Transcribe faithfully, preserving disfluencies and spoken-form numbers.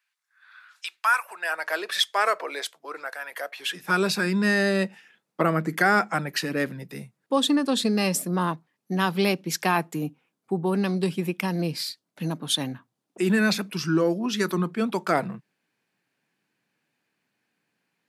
Υπάρχουν ανακαλύψεις πάρα πολλές που μπορεί να κάνει κάποιος. Η θάλασσα είναι πραγματικά ανεξερεύνητη. Πώς είναι το συναίσθημα να βλέπεις κάτι που μπορεί να μην το έχει δει κανείς πριν από σένα? Είναι ένας από τους λόγους για τον οποίο το κάνουν.